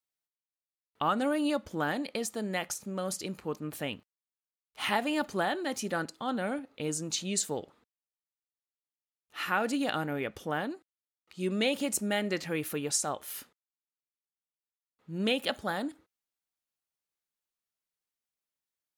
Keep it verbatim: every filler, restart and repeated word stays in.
Honoring your plan is the next most important thing. Having a plan that you don't honor isn't useful. How do you honor your plan? You make it mandatory for yourself. Make a plan.